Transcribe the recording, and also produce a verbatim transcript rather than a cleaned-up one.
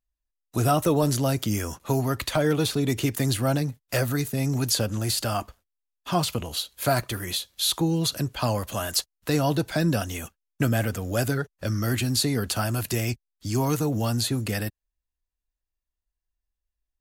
Without the ones like you, who work tirelessly to keep things running, everything would suddenly stop. Hospitals, factories, schools, and power plants, they all depend on you. No matter the weather, emergency, or time of day, you're the ones who get it